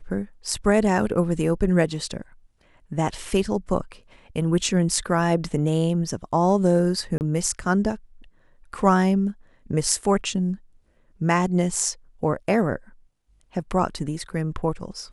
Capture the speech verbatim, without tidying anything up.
spread out over the open register, that fatal book in which are inscribed the names of all those whom misconduct, crime, misfortune, madness, or error have brought to these grim portals.